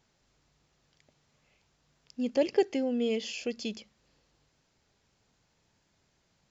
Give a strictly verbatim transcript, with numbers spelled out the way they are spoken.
не только ты умеешь шутить